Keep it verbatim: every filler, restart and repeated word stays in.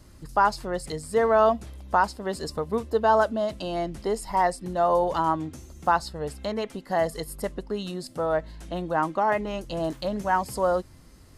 Phosphorus is zero. Phosphorus is for root development, and this has no um, phosphorus in it because it's typically used for in-ground gardening and in-ground soil.